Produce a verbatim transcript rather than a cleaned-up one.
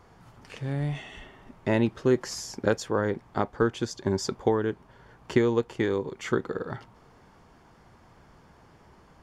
Okay, Aniplex, that's right, I purchased and supported Kill la Kill trigger.